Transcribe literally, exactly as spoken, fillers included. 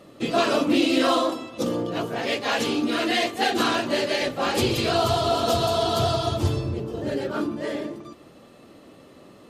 Picolos míos, naufragué cariño en este mar de desvarío. Viento de levante,